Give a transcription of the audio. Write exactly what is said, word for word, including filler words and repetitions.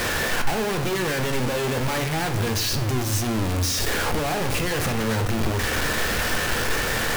I don't want to be around anybody that might have this disease. Well, I don't care if I'm around people